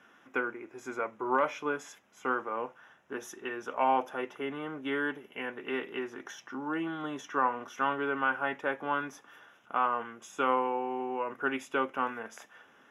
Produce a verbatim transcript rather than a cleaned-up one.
thirty. This is a brushless servo. This is all titanium geared, and it is extremely strong, stronger than my high-tech ones. Um, so I'm pretty stoked on this.